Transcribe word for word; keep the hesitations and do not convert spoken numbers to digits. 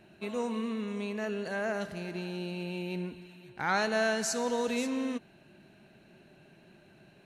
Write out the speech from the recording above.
من الآخرين على سرر